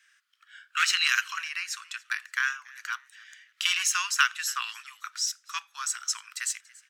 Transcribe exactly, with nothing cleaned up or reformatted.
โดยเฉลี่ยข้อนี้ได้ ศูนย์จุดแปดเก้า นะครับคีรีโซ สามจุดสอง อยู่กับครอบครัวสะสมเจ็ดสิบ